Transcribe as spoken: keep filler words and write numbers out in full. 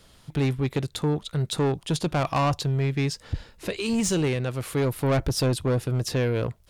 I believe we could have talked and talked just about art and movies for easily another three or four episodes worth of material.